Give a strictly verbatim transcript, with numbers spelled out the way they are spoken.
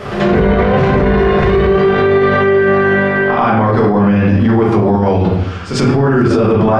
I'm Marco Werman. You're with the world. Supporters of the Black